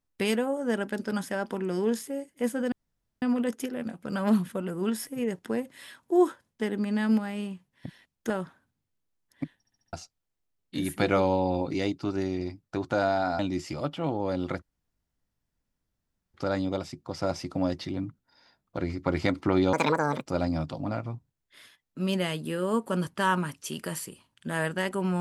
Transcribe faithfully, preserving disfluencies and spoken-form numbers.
pero de repente uno se va por lo dulce, eso tenemos los chilenos, pues nos vamos por lo dulce y después, uh, terminamos ahí todo. Y Sí. pero, ¿y ahí tú te, te gusta el dieciocho o el resto del año con las cosas así como de chileno? Por, ej- por ejemplo, yo todo el año no tomo, la verdad. Mira, yo cuando estaba más chica, sí. La verdad, como